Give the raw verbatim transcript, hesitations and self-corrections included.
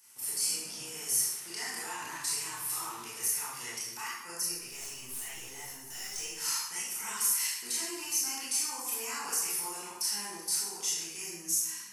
For two years. We don't go out and actually have fun because calculating backwards, we'd be getting in, say, eleven thirty, late for us, which only leaves maybe two or three hours before the nocturnal torture begins.